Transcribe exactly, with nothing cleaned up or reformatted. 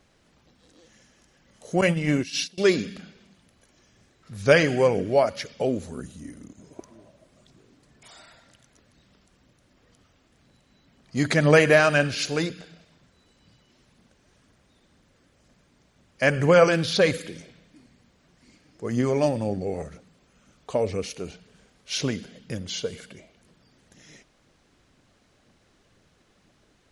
When you sleep, they will watch over you. You can lay down and sleep and dwell in safety. For you alone, O Lord, cause us to sleep in safety.